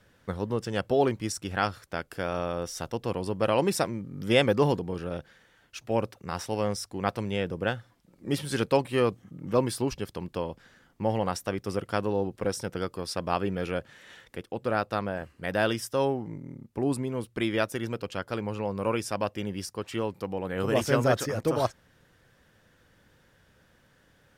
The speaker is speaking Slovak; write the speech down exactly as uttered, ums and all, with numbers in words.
hodnotenia po olympijských hrách, tak uh, sa toto rozoberalo. My sa vieme dlhodobo, že šport na Slovensku na tom nie je dobre. Myslím si, že Tokio veľmi slušne v tomto mohlo nastaviť to zrkadlo, lebo presne tak, ako sa bavíme, že keď odrátame medailistov, plus minus pri viacerých sme to čakali, možno len Rory Sabatini vyskočil, to bolo neuveriteľné. To bola senzácia, to bola...